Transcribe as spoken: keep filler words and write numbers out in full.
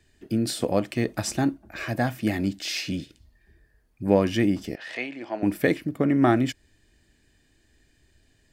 این سوال که اصلا هدف یعنی چی؟ واژه‌ای که خیلی همون فکر میکنیم معنیش